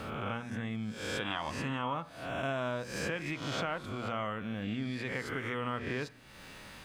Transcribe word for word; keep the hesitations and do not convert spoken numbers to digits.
last name Senyawa. Senyawa. Uh, Sergi Couchard, who's our you know, new music expert here on R P S.